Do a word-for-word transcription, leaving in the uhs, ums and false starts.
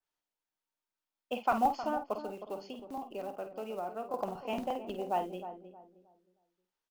Es famosa por su virtuosismo y repertorio barroco como Händel y Vivaldi.